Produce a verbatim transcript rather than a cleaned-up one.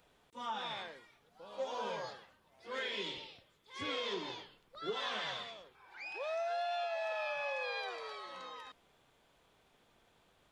Five, four, three, two, one.